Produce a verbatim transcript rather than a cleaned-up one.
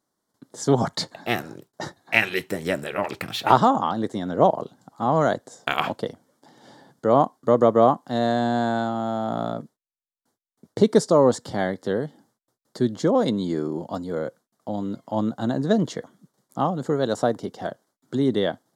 Svårt. En, en liten general kanske. Aha, en liten general. All right. Ja. Okej. Okay. Bra, bra, bra, bra. Uh, pick a Star Wars character to join you on your on on an adventure. Ja, nu får du välja sidekick här. Blir det